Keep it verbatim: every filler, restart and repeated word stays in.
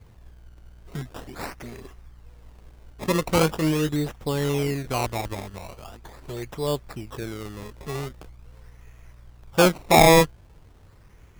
Some quantum radius plane, blah blah blah blah blah. So twelve to general note. So far,